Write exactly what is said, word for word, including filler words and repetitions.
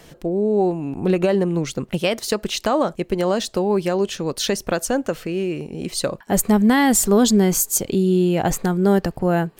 по легальным нуждам. Я это все почитала и поняла, что я лучше вот шесть процентов и, и все. Основная сложность и основное такое